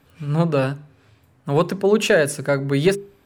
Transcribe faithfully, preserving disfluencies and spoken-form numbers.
Ну да. Вот и получается, как бы, если